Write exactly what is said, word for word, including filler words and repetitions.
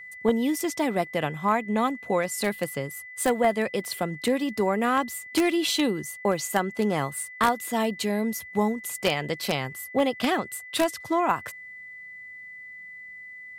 when used is directed on hard, non-porous surfaces. So whether it's from dirty doorknobs, dirty shoes, or something else, outside germs won't stand a chance. When it counts, trust Clorox.